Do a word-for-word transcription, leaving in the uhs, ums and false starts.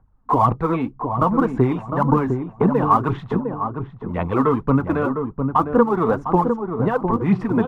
ക്വാർട്ടറിൽ നമ്മുടെ sales numbers എന്നെ ആകർഷിച്ചു ആകർഷിച്ചു ഞങ്ങളുടെ ഉൽപ്പന്നത്തിന് അത്തരമൊരു റെസ്പോൺസ് ഞാൻ പ്രതീക്ഷിച്ചിരുന്നില്ല.